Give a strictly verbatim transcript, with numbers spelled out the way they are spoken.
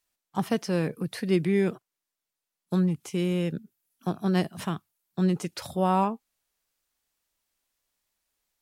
En fait, euh, au tout début, on était, on, on a, enfin, on était trois.